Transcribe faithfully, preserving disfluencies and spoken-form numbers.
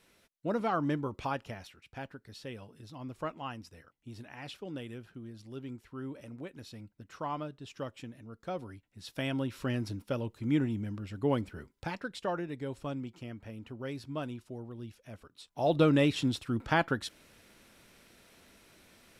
One of our member podcasters, Patrick Casale, is on the front lines there. He's an Asheville native who is living through and witnessing the trauma, destruction, and recovery his family, friends, and fellow community members are going through. Patrick started a GoFundMe campaign to raise money for relief efforts. All donations through Patrick's